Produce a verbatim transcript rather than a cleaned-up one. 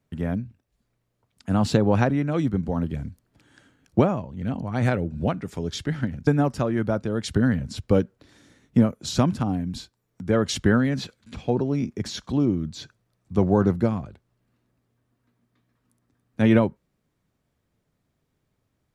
again. And I'll say, well, how do you know you've been born again? Well, you know, I had a wonderful experience. Then they'll tell you about their experience. But, you know, sometimes their experience totally excludes the Word of God. Now, you know,